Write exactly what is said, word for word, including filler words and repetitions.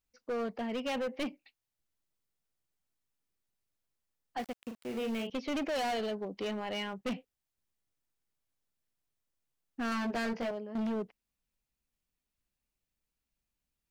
इसको तहरी कह देते हैं। अच्छा खिचड़ी नहीं, खिचड़ी तो यार अलग होती है हमारे यहाँ पे। हाँ दाल चावल वाली होती